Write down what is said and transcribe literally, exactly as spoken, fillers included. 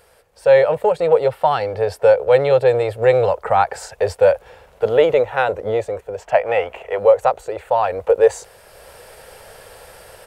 So unfortunately what you'll find is that when you're doing these ring lock cracks is that the leading hand that you're using for this technique, it works absolutely fine, but this